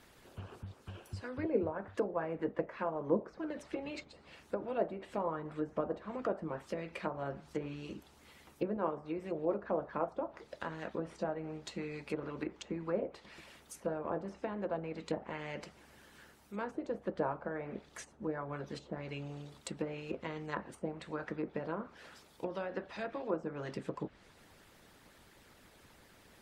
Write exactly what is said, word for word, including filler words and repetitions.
So I really like the way that the colour looks when it's finished, but what I did find was by the time I got to my third colour, the even though I was using watercolour cardstock, uh, it was starting to get a little bit too wet. So I just found that I needed to add mostly just the darker inks where I wanted the shading to be, and that seemed to work a bit better. Although the purple was a really difficult